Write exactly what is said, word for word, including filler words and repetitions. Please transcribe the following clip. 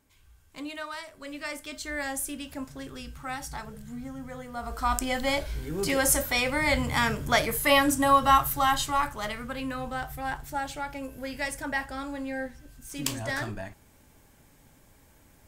And you know what? When you guys get your uh, C D completely pressed, I would really, really love a copy of it. Do us a favor and um, let your fans know about Flash Rock. Let everybody know about Flash Rock. And will you guys come back on when your C D's yeah, I'll done? I'll come back.